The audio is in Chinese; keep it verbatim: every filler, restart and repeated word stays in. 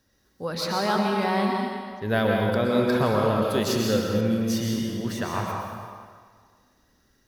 我朝阳名人。现在我们刚刚看完了最新的零零七无暇。